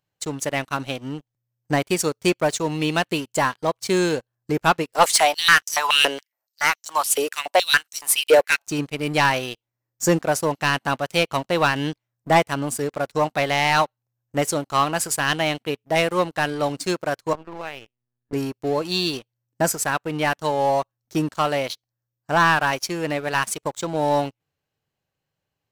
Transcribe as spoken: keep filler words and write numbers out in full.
ชุมแสดงความเห็นในที่สุดที่ประชุมมีมติจะลบชื่อ Republic of China ไต้หวันและกำหนดสีของไต้หวันเป็นสีเดียวกับจีนแผ่นดินใหญ่ซึ่งกระทรวงการต่างประเทศของไต้หวันได้ทำหนังสือประท้วงไปแล้วในส่วนของนักศึกษาในอังกฤษได้ร่วมกันลงชื่อประท้วงด้วยลีปัวอี้นักศึกษาปริญญาโท King College ล่ารายชื่อในเวลาสิบหกชั่วโมง